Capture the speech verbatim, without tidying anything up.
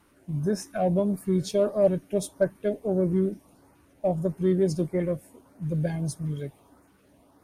This album featured a retrospective overview of the previous decade of the band's music.